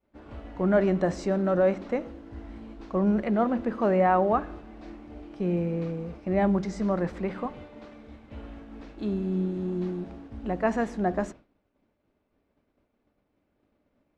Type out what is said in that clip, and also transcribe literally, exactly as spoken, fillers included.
con una orientación noroeste, con un enorme espejo de agua que genera muchísimo reflejo. Y la casa es una casa